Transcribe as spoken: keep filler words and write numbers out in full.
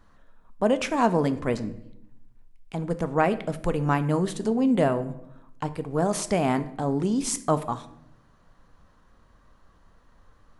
but a traveling prison, and with the right of putting my nose to the window, I could well stand a lease of a